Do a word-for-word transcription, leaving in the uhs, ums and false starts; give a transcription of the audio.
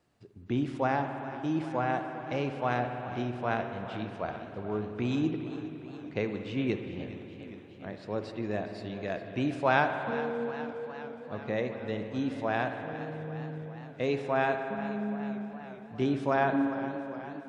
B flat, E flat, A flat, D flat, and G flat. The word bead, okay, with G at the end. All right, so let's do that. So you got B flat, okay, then E flat, A flat, D flat,